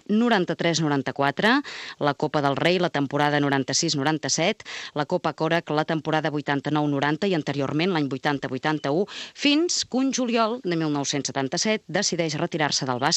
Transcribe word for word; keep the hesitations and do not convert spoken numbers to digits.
noranta-tres noranta-quatre, la Copa del Rei la temporada noranta-sis noranta-set, la Copa Còrec la temporada vuitanta-nou noranta i anteriorment l'any vuitanta vuitanta-u, fins que un juliol de mil nou-cents setanta-set decideix retirar-se del bàsquet